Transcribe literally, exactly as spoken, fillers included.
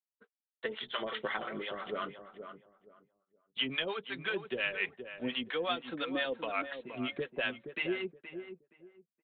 Thank you so much for having me on, John. You know it's a good day when you go out to the mailbox and you get that big,